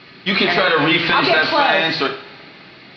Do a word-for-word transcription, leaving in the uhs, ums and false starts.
You can try to refinish that fence or...